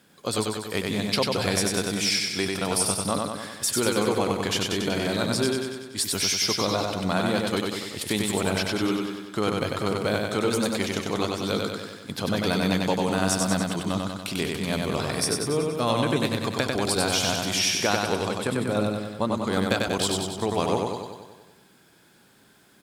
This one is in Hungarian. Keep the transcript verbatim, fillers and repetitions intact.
azok egy ilyen csapdahelyzetet is létrehozhatnak. Ez főleg a rovarok esetében jellemző. Biztos sokan láttunk már ilyet, hogy egy fényforrás körül körbe-körbe köröznek, és gyakorlatilag, mintha meg lennének babonázva, nem tudnak kilépni ebből a helyzetből. A növényeknek a beporzását is gátolhatja, mivel vannak olyan beporzó rovarok,